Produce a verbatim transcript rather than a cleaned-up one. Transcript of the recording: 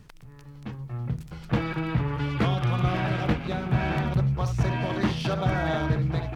Entre merde, bien merde, passer pour des chavards, des mecs